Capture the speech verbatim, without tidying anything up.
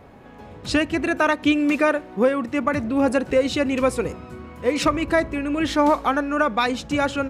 সেক্ষেত্রে তারা কিংমেকার হয়ে উঠতে পারে দু হাজার তেইশের নির্বাচনে। এই সমীক্ষায় তৃণমূল সহ অন্যান্যরা বাইশটি আসন